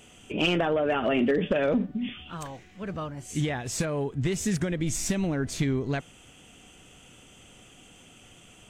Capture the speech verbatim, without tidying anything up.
And I love Outlander, so. Oh, what a bonus. Yeah, so this is going to be similar to... Le-